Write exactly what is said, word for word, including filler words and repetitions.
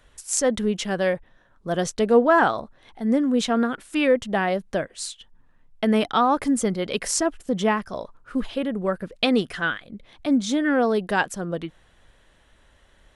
said to each other, "Let us dig a well, and then we shall not fear to die of thirst." And they all consented except the Jackal, who hated work of any kind, and generally got somebody